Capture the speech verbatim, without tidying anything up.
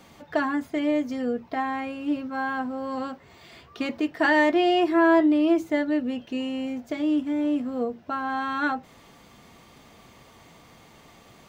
कहाँ से जुटाई बाहो, खेती खरिहानी सब बिकी चाहिए हो पाप।